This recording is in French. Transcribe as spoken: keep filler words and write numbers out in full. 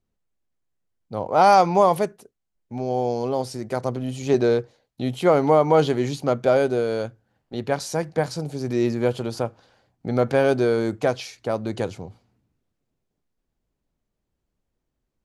Non. Ah, moi, en fait, bon, là, on s'écarte un peu du sujet de du youtubeur, mais moi, moi j'avais juste ma période. euh, Mais per- c'est vrai que personne faisait des ouvertures de ça. Mais ma période euh, catch, carte de catch, moi.